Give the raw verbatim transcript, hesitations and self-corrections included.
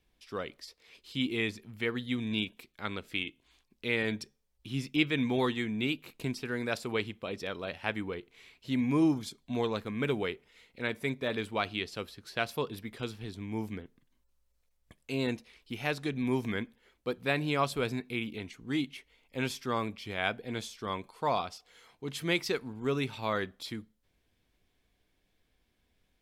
strikes. He is very unique on the feet, and he's even more unique considering that's the way he fights at light heavyweight. He moves more like a middleweight, and I think that is why he is so successful, is because of his movement. And he has good movement, but then he also has an eighty-inch reach and a strong jab and a strong cross, which makes it really hard to